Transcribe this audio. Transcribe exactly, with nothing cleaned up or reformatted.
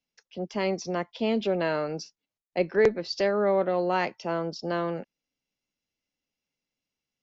contains nicandronones, a group of steroidal lactones known